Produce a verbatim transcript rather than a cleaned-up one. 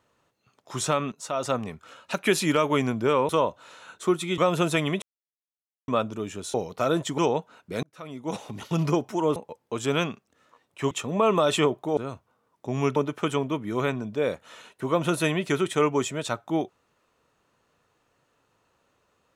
구삼사삼 님, 학교에서 일하고 있는데요. 그래서 솔직히 교감 선생님이 만들어 주셨고 다른 직원도 맹탕이고 면도 불어. 어제는 교 정말 맛이 없고 국물도 표정도 묘했는데 교감 선생님이 계속 저를 보시며 자꾸